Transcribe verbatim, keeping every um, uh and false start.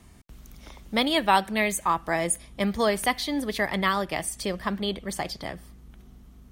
Many of Wagner's operas employ sections which are analogous to accompanied recitative.